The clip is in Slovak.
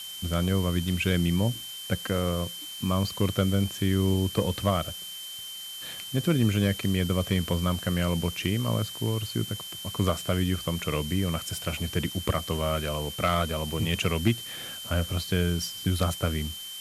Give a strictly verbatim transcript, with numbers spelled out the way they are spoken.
za ňou a vidím, že je mimo, tak uh, mám skôr tendenciu to otvárať. Netvrdím, že nejakými jedovatými poznámkami alebo čím, ale skôr si ju tak ako zastaviť ju v tom, čo robí. Ona chce strašne vtedy upratovať alebo práť alebo niečo robiť a ja proste ju zastavím.